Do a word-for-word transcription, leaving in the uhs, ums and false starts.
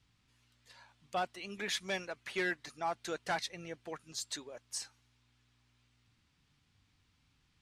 But the Englishmen appeared not to attach any importance to it.